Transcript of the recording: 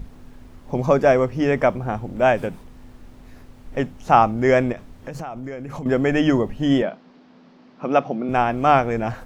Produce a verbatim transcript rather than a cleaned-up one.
ผมเข้าใจว่าพี่จะกลับมาหาผมได้แต่ไอ้สามเดือนเนี่ยไอ้สามเดือนที่ผมจะไม่ได้อยู่กับพี่อ่ะสำหรับผมมันนานมากเลยนะ